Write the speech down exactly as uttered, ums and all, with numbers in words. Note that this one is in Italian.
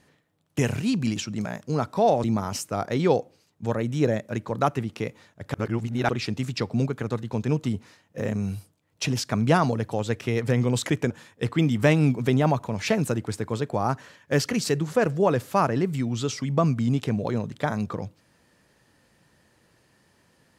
terribili su di me. Una cosa rimasta, e io vorrei dire, ricordatevi che creatori scientifici o comunque creatori di contenuti ehm, ce le scambiamo le cose che vengono scritte e quindi ven- veniamo a conoscenza di queste cose qua. Eh, scrisse: Dufer vuole fare le views sui bambini che muoiono di cancro.